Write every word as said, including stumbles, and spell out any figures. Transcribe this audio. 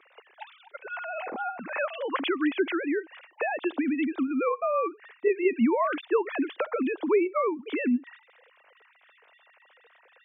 bunch of research around here. Uh, just maybe think of some of them, though. Uh, if, if you are still kind of stuck on this way, oh, Ken,